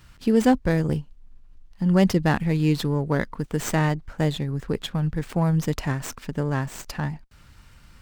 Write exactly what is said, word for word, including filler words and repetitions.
She was up early, and went about her usual work with the sad pleasure with which one performs a task for the last time.